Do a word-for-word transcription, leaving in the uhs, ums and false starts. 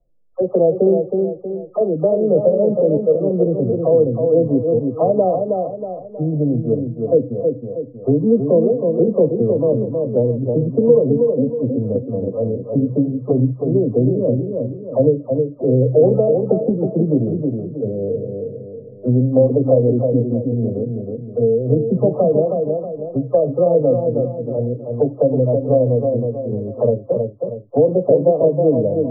O sırada tabii ben mesela en sonuçlarından birisi kavrim, ödüsü, hala bildiğiniz diyorum. Peki. Ödüsü soru, ödüsü soruyor. Yani fiziksel olarak hiç düşünmüyorsun. Hani fiziksel sorusu değil, değil mi? Hani orada çok bir sürü görüyoruz. Bizim orada kavramı düşünmüyoruz. Hepsi çok hala, hepsi aşırı hala. Hani çok fazla aşırı hala karakter. Orada fazla azlıyor yani.